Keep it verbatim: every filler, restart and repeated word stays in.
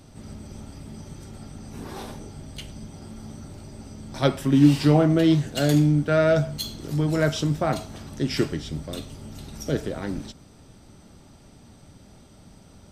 hopefully you'll join me, and uh, we will have some fun. It should be some fun, but if it ain't,